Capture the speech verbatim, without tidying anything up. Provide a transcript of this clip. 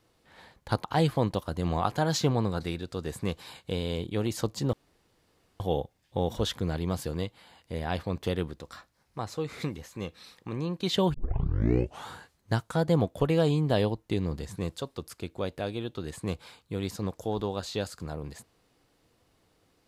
iPhone とかでも新しいものが出るとですね、えー、よりそっちの方を欲しくなりますよね。えー、アイフォンじゅうに とか。まあそういうふうにですね、人気商品の中でもこれがいいんだよっていうのをですね、ちょっと付け加えてあげるとですね、よりその行動がしやすくなるんです。